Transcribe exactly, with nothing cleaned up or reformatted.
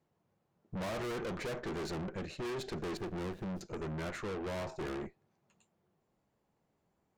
Moderate objectivism adheres to basic notions of the natural law theory.